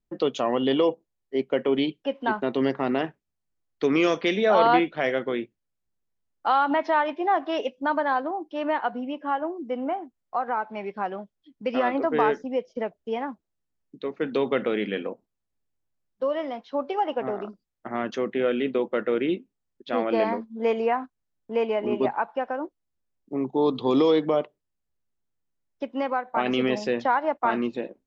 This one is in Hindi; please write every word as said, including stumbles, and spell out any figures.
तो चावल ले लो, एक कटोरी। कितना? जितना तुम्हें खाना है। तुम ही हो अकेली या और आ, भी खाएगा कोई? आ, मैं चाह रही थी ना कि इतना बना लूं कि मैं अभी भी खा लूं दिन में और रात में भी खा लूं। हाँ बिरयानी तो तो फिर, बासी भी अच्छी लगती है ना। तो फिर दो कटोरी ले लो। दो ले लें, छोटी वाली हाँ। कटोरी? हाँ, छोटी वाली दो कटोरी ठीक चावल है, ले लो। ले लिया। ले लिया ले उनको लिया, अब क्या करूं? उनको धो लो एक बार। कितने बार पानी पानी से में धोऊं, से। चार या पानी पांच? से।